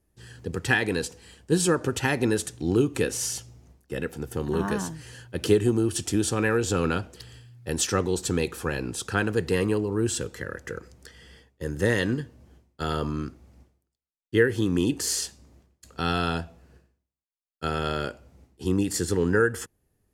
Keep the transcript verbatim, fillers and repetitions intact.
The protagonist. This is our protagonist, Lucas. Get it from the film Lucas. Ah. A kid who moves to Tucson, Arizona, and struggles to make friends. Kind of a Daniel LaRusso character. And then, um, here he meets, uh, uh, he meets his little nerd